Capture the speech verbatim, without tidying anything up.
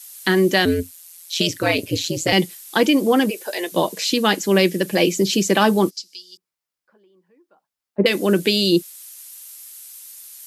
And um, she's great because she said, I didn't want to be put in a box. She writes all over the place. And she said, I want to be Colleen Hoover. I don't want to be